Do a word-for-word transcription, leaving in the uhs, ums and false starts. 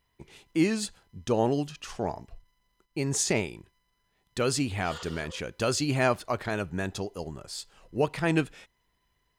Is Donald Trump insane? Does he have dementia? Does he have a kind of mental illness? What kind of